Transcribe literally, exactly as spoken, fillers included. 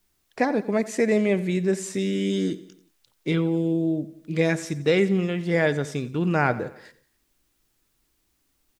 Cara, como é que seria a minha vida se eu ganhasse dez milhões de reais assim, do nada?